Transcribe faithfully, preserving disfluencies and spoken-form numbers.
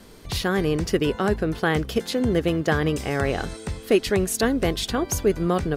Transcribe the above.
Shine into the open-plan kitchen living dining area, featuring stone bench tops with modern